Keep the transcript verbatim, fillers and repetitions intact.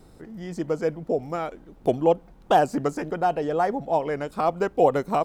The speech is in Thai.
ยี่สิบเปอร์เซ็นต์ ผมอะผมลด แปดสิบเปอร์เซ็นต์ ก็ได้แต่อย่าไล่ผมออกเลยนะครับได้โปรดนะครับ